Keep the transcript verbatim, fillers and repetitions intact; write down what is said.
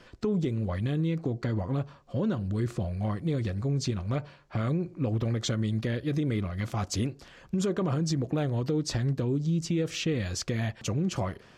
都認為咧呢一個計劃咧可能會妨礙呢個人工智能咧響勞動力上面嘅一啲未來嘅發展。咁所以今日響節目咧，我都請到 E T F Shares 嘅總裁